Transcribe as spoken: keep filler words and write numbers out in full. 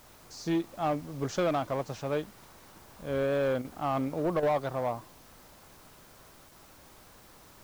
si aan bulshadana aan kala tashaday aan ugu dhawaaqi rabaa